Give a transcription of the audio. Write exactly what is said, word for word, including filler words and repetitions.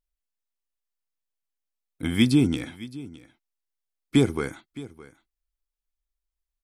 Введение. Первое.